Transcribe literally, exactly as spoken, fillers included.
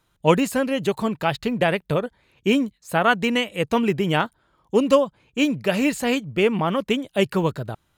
Audition ᱨᱮ ᱡᱚᱠᱷᱚᱱ casting director ᱤᱧ ᱥᱟᱨᱟ ᱫᱤᱱᱮ ᱮᱛᱚᱢ ᱞᱤᱫᱤᱧᱟ ᱩᱱᱫᱚ ᱤᱧ ᱜᱟᱹᱦᱤᱨ ᱥᱟᱹᱦᱤᱡ ᱵᱮᱼᱢᱟᱱᱚᱛ ᱤᱧ ᱟᱹᱭᱠᱟᱹᱣ ᱟᱠᱟᱫᱟ ᱾